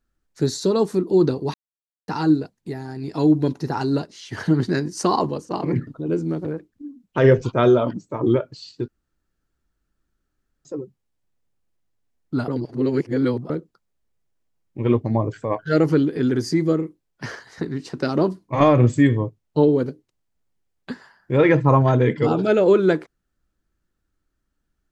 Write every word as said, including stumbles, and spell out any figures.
في الصالة وفي الأوضة، وتعلق يعني أو ما بتتعلقش. مش يعني صعبة صعبة، أنا لازم أفهم. حاجة بتتعلق ما بتتعلقش. مثلا. لا لو مقبولة بيتكلم. غلب حمار الصراحة. تعرف ال- الريسيفر؟ مش هتعرف. اه الريسيفر. هو ده. يا راجل حرام عليك والله. عمال أقول لك